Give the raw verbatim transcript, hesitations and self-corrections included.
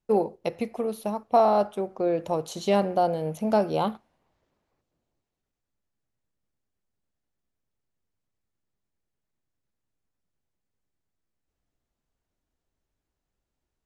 또 에피쿠로스 학파 쪽을 더 지지한다는 생각이야?